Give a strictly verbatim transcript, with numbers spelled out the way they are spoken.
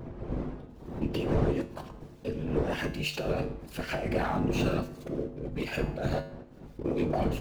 كده يبقى الواحد يشتغل في حاجة عنده شغف وبيحبها وبيبقى